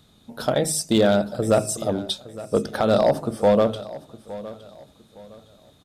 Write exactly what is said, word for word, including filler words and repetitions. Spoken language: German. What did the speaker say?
Kreiswehrersatzamt wird Kalle aufgefordert.